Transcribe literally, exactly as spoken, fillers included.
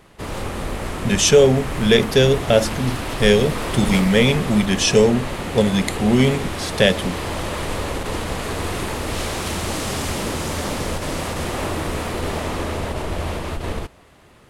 The show later asked her to remain with the show on recurring status.